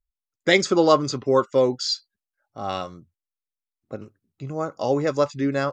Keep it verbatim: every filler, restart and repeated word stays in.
thanks for the love and support, folks. Um, but you know what? All we have left to do now